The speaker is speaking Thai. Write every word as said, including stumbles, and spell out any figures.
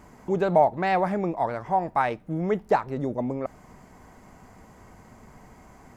กูจะบอกแม่ว่าให้มึงออกจากห้องไปกูไม่อยากจะอยู่กับมึงหรอก